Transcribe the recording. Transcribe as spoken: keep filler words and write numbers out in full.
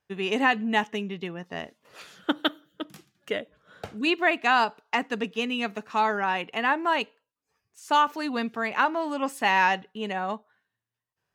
movie. It had nothing to do with it. Okay. We break up at the beginning of the car ride, and I'm like softly whimpering. I'm a little sad, you know.